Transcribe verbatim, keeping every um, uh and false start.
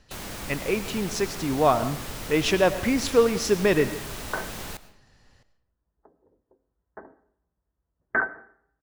In eighteen sixty-one, they should have peacefully submitted